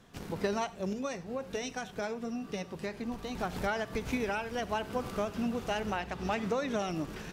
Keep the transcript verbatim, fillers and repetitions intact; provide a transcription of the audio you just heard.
Porque na, uma rua tem cascalho, outra não tem. Porque aqui não tem cascalho, é porque tiraram e levaram para outro canto e não botaram mais. Está com mais de dois anos.